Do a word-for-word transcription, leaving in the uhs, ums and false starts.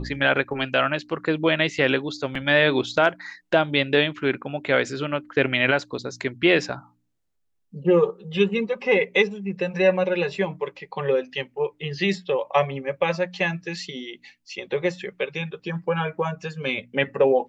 si me la recomendaron es porque es buena y si a él le gustó, a mí me debe gustar, también debe influir como que a veces uno termine las cosas que empieza. Yo, yo siento que eso sí tendría más relación, porque con lo del tiempo, insisto, a mí me pasa que antes, si siento que estoy perdiendo tiempo en algo, antes me, me provoca